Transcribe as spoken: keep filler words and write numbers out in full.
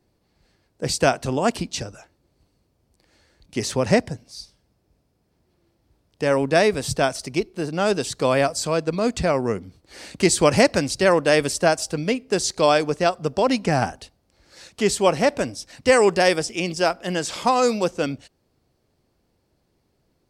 They start to like each other. Guess what happens? Daryl Davis starts to get to know this guy outside the motel room. Guess what happens? Daryl Davis starts to meet this guy without the bodyguard. Guess what happens? Daryl Davis ends up in his home with him.